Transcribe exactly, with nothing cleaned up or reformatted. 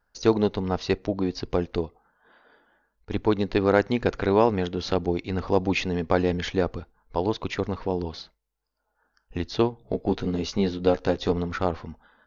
стегнутом на все пуговицы пальто. Приподнятый воротник открывал между собой и нахлобученными полями шляпы полоску черных волос. Лицо, укутанное снизу до рта темным шарфом,